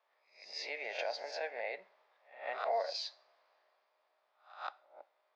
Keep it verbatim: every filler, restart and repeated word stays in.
See the adjustments I've made, and chorus.